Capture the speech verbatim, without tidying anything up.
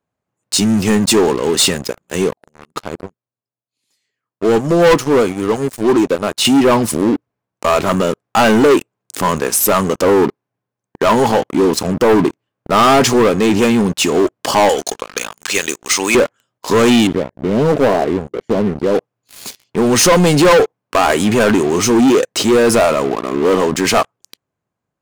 今天旧楼现在没有人开动。我摸出了羽绒服里的那七张符，把它们按类放在三个兜里，然后又从兜里拿出了那天用酒泡过的两片柳树叶和一卷棉花用的双面胶，用双面胶把一片柳树叶贴在了我的额头之上，